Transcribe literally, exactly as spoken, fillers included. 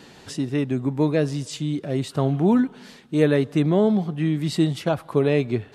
C'était de Bogazici à Istanbul et elle a été membre du Wissenschaft Kolleg